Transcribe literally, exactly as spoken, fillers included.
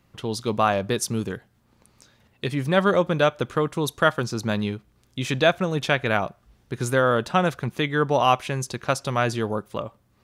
Tools go by a bit smoother. If you've never opened up the Pro Tools Preferences menu, you should definitely check it out, because there are a ton of configurable options to customize your workflow.